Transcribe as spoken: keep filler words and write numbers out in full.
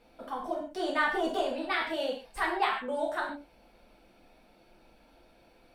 ของคุณกี่นาทีกี่วินาทีฉันอยากรู้คำ